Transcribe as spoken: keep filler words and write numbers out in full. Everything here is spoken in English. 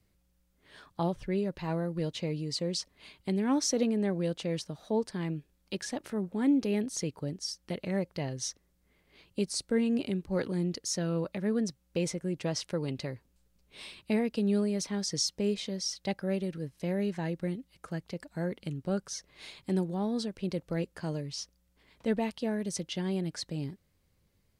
All three are power wheelchair users, and they're all sitting in their wheelchairs the whole time, except for one dance sequence that Eric does. It's spring in Portland, so everyone's basically dressed for winter. Eric and Yulia's house is spacious, decorated with very vibrant, eclectic art and books, and the walls are painted bright colors. Their backyard is a giant expanse.